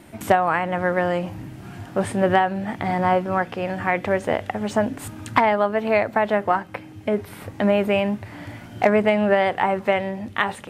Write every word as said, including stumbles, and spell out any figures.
So I never really listened to them, and I've been working hard towards it ever since. I love it here at Project Luck. It's amazing. Everything that I've been asking